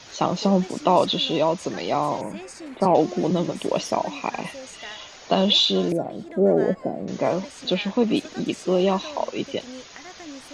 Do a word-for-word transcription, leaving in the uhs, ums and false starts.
想象不到就是要怎么样照顾那么多小孩，但是两个我想应该就是会比一个要好一点。